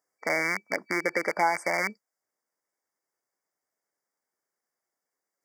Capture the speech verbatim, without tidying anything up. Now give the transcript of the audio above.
thing, like be the bigger person.